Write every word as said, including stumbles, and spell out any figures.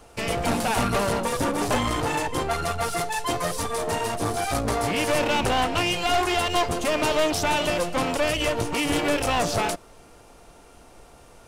Vive Ramona y Laureano, Chema González con Reyes y vive Rosa.